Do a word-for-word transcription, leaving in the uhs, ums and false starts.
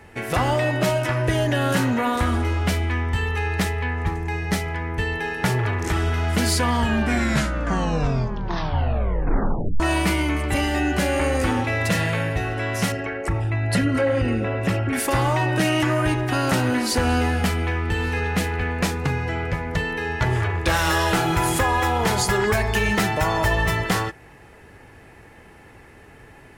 We've all but been unwrong. The zombie in the dance. Too late, we've all been repossessed. Down falls the wrecking ball.